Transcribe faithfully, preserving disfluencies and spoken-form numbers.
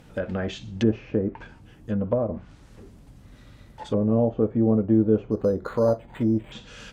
that nice dish shape in the bottom. So, and also if you want to do this with a crotch piece